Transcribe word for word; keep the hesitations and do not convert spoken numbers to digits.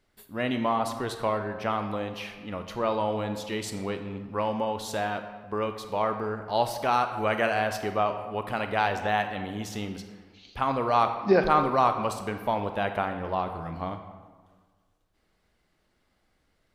Randy Moss, Chris Carter, John Lynch, you know, Terrell Owens, Jason Witten, Romo, Sapp, Brooks, Barber, Allscott, who I got to ask you about what kind of guy is that? I mean, he seems pound the rock. Yeah. Pound the rock must have been fun with that guy in your locker room, huh?